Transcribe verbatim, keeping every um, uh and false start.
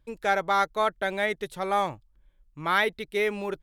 करबा कऽ टङैत छलहुँ, माटिके मूर्ति